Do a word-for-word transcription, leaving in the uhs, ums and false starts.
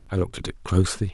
I looked at it closely.